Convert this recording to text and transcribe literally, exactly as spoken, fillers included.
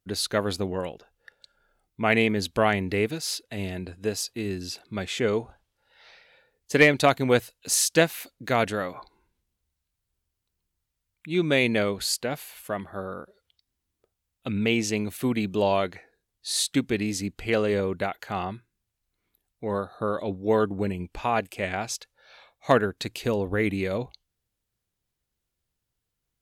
discovers the world. My name is Brian Davis, and this is my show. Today I'm talking with Steph Gaudreau. You may know Steph from her amazing foodie blog, stupid easy paleo dot com, or her award-winning podcast, Harder to Kill Radio.